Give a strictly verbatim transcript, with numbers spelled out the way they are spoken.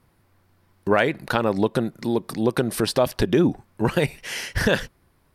right? Kind of looking look looking for stuff to do, right?